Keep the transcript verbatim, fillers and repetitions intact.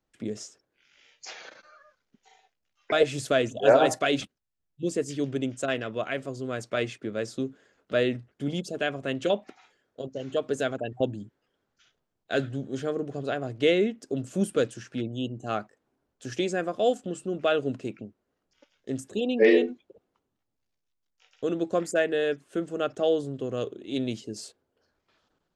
spielst. Beispielsweise, also ja. als Beispiel. Muss jetzt nicht unbedingt sein, aber einfach so mal als Beispiel, weißt du? Weil du liebst halt einfach deinen Job und dein Job ist einfach dein Hobby. Also du, schau mal, du bekommst einfach Geld, um Fußball zu spielen, jeden Tag. Du stehst einfach auf, musst nur einen Ball rumkicken. Ins Training Ey. gehen und du bekommst deine fünfhunderttausend oder ähnliches.